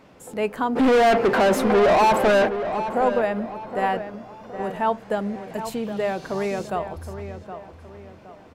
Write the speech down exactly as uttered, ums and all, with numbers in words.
They come here because we offer a program that would help them achieve their career goals.